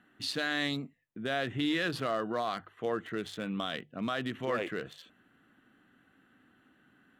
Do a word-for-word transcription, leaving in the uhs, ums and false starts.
saying that he is our rock, fortress, and might, a mighty fortress.